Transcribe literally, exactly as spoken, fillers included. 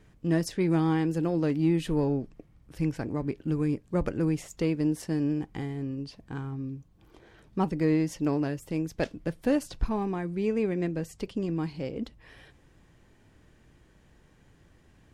nursery rhymes and all the usual things like Robert Louis, Robert Louis Stevenson and um, Mother Goose and all those things. But the first poem I really remember sticking in my head